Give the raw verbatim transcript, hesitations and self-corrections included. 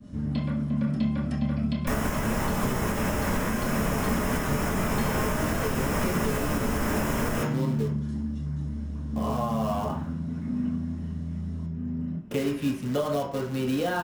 Oh, qué difícil. No, no, pues me iría